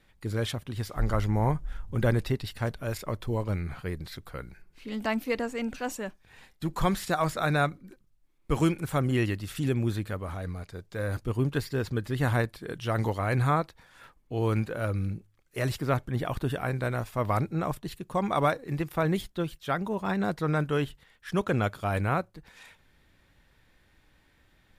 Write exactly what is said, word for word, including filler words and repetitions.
gesellschaftliches Engagement und deine Tätigkeit als Autorin reden zu können. Vielen Dank für das Interesse. Du kommst ja aus einer berühmten Familie, die viele Musiker beheimatet. Der berühmteste ist mit Sicherheit Django Reinhardt. Und ähm, ehrlich gesagt bin ich auch durch einen deiner Verwandten auf dich gekommen, aber in dem Fall nicht durch Django Reinhardt, sondern durch Schnuckenack Reinhardt.